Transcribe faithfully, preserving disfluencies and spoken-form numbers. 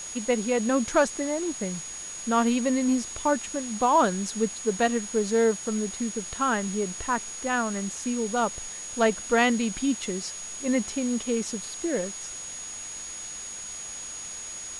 that he had no trust in anything, not even in his parchment bonds, which, the better to preserve from the tooth of time, he had packed down and sealed up, like brandy peaches, in a tin case of spirits.